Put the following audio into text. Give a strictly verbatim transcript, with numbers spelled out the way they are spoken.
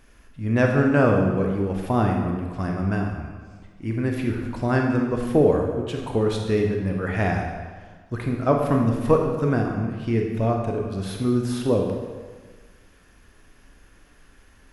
You never know what you will find when you climb a mountain, even if you have climbed them before, which of course David never had. Looking up from the foot of the mountain, he had thought that it was a smooth slope,